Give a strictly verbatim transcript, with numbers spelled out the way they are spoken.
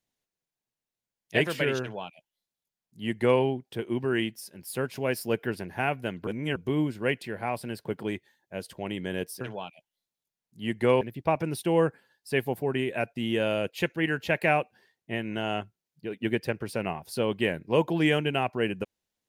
Make Everybody sure should want it. You go to Uber Eats and search Weiss Liquors and have them bring your booze right to your house in as quickly as twenty minutes. You want it. You go, and if you pop in the store, say four forty at the uh, chip reader checkout, and uh, you'll, you'll get ten percent off. So again, locally owned and operated.